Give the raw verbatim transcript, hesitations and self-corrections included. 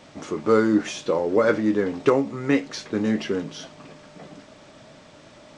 for boost or whatever you're doing, don't mix the nutrients.